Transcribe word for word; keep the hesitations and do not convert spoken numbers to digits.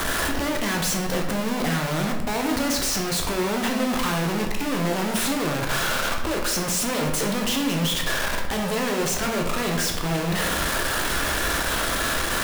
When absent at the noon hour, all the desks in the schoolroom had been piled in a pyramid on the floor. Books and slates interchanged, and various other pranks played.